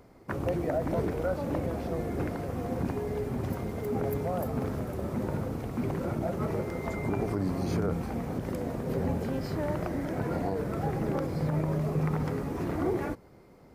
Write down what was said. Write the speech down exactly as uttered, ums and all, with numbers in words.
Maybe I got the rest of the show. Over die t-shirt. Over die t-shirt?